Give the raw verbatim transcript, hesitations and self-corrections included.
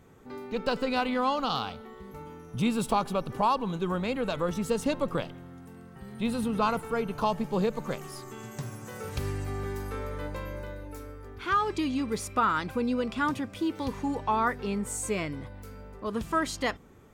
Get that thing out of your own eye. Jesus talks about the problem in the remainder of that verse. He says hypocrite. Jesus was not afraid to call people hypocrites. How do you respond when you encounter people who are in sin? Well, the first step